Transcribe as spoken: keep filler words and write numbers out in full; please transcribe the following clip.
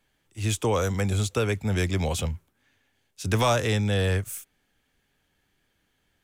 historie, men jeg synes stadigvæk, den er virkelig morsom. Så det var en... Øh,